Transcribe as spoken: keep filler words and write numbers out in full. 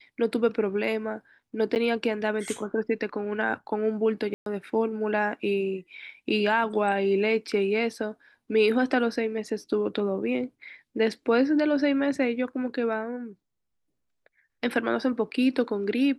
no tuve problemas, no tenía que andar veinticuatro siete con una, con un bulto lleno de fórmula y, y agua y leche y eso. Mi hijo hasta los seis meses estuvo todo bien. Después de los seis meses ellos como que van enfermándose un poquito con gripe